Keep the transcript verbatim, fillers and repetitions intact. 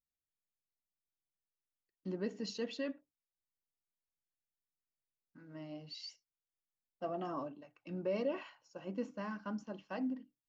لبست الشبشب. ماشي. طب انا هقول لك، امبارح صحيت الساعة خمسة الفجر،